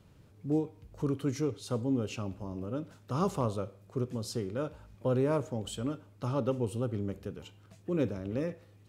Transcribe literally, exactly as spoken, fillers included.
Bu kurutucu sabun ve şampuanların daha fazla kurutmasıyla bariyer fonksiyonu daha da bozulabilmektedir. Bu nedenle